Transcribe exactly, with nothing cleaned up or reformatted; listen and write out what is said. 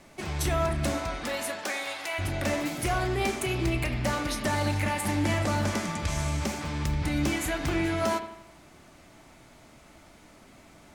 К черту, мы забыли эти проведенные те дни, когда мы ждали красное небо. Ты не забыла.